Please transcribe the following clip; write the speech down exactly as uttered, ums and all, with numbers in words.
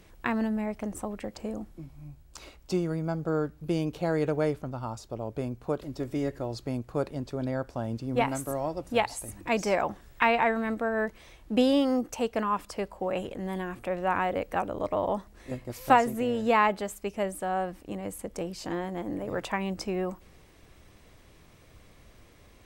I'm an American soldier too. Mm-hmm. Do you remember being carried away from the hospital, being put into vehicles, being put into an airplane? Do you yes. remember all of those yes, things? Yes, I do. I, I remember being taken off to Kuwait, and then after that it got a little fuzzy, fuzzy yeah, just because of, you know, sedation, and they were trying to